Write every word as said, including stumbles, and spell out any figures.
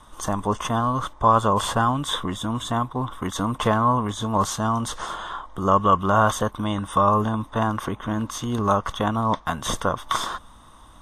Sample channels, pause all sounds, resume sample, resume channel, resume all sounds, blah blah blah, set main volume, pan frequency, lock channel, and stuff.